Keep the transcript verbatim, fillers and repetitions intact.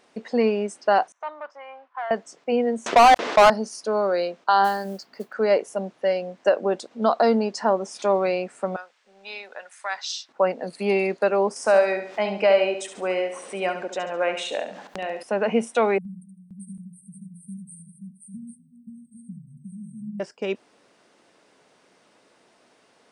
pleased that somebody had been inspired by his story and could create something that would not only tell the story from a new and fresh point of view, but also engage with the younger generation, you know, so that his story escape